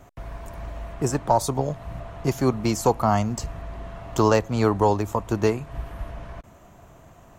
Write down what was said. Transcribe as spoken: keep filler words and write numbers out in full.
Is it possible, if you would be so kind, to let me your Broly for today?